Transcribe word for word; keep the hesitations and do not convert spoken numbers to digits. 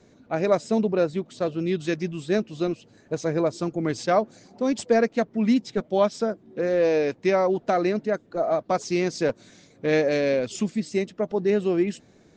A relação do Brasil com os Estados Unidos é de duzentos anos, essa relação comercial. Então, a gente espera que a política possa é, ter a, o talento e a, a paciência é, é, suficiente para poder resolver isso.